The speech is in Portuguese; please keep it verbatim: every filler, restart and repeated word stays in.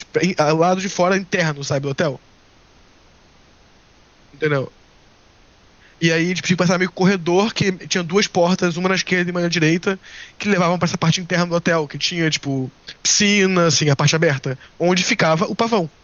ao lado de fora interno, sabe, do hotel. Entendeu? E aí a gente tinha que passar meio corredor que tinha duas portas, uma na esquerda e uma na direita, que levavam pra essa parte interna do hotel, que tinha, tipo, piscina, assim, a parte aberta, onde ficava o pavão.